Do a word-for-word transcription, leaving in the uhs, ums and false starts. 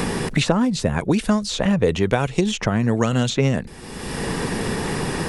Besides that, we felt savage about his trying to run us in.